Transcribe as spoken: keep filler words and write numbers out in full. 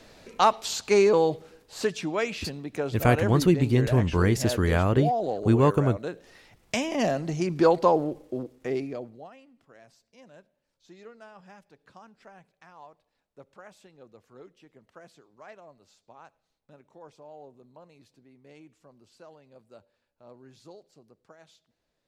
upscale situation because in fact, once we begin to embrace this reality, we welcome a it. And he built a, a, a wine press in it, so you don't now have to contract out the pressing of the fruit. You can press it right on the spot. And of course, all of the monies to be made from the selling of the uh, results of the press